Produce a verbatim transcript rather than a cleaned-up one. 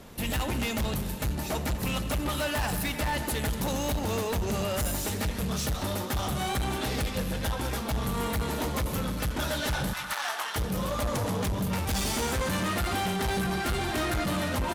تناولني موت حبك القم غلاه في ذات القوة شكلك ما شاء الله ليك تناول موت حبك القم غلاه